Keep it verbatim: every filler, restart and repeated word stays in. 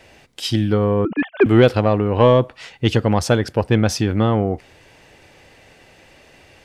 qui l'a distribué à travers l'Europe et qui a commencé à l'exporter massivement au